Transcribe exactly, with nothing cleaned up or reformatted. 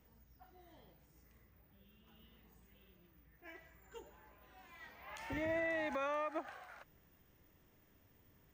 Yay, Bob!